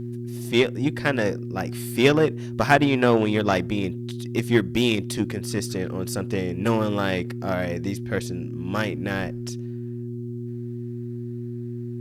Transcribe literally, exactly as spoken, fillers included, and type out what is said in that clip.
feel, you kind of like feel it, but how do you know when you're like being, if you're being too consistent on something, knowing like, all right, this person might not